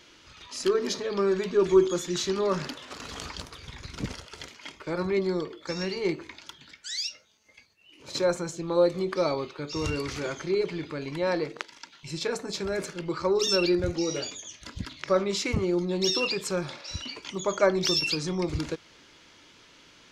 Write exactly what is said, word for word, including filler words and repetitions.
Сегодняшнее мое видео будет посвящено кормлению канареек, в частности молодняка, вот, которые уже окрепли, полиняли. И сейчас начинается как бы холодное время года. Помещение у меня не топится, ну пока не топится, зимой буду топить.